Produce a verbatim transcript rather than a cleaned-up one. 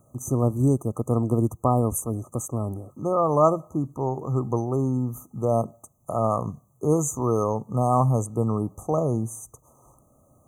человеке, о котором говорит Павел в своих посланиях. There are a lot of people who believe that um, Israel now has been replaced